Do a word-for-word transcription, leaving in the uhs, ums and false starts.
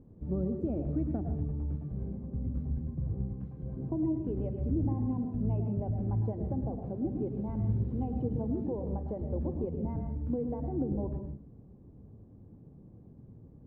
với trẻ khuyết tật. Hôm nay kỷ niệm chín mươi ba năm ngày thành lập Mặt trận Dân tộc Thống nhất Việt Nam, ngày truyền thống của Mặt trận Tổ quốc Việt Nam mười tám tháng mười một